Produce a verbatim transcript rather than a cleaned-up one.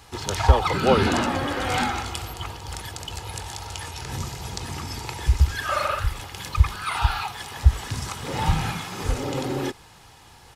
Ist herself a warrior.